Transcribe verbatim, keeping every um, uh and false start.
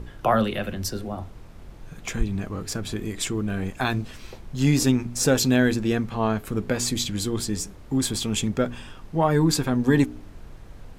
barley evidence as well. Trading networks, absolutely extraordinary. And using certain areas of the empire for the best suited resources, also astonishing. But what I also found really